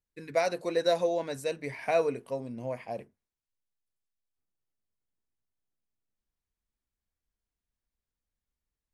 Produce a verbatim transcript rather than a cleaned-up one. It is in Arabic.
ان بعد كل ده هو مازال بيحاول يقاوم ان هو يحارب.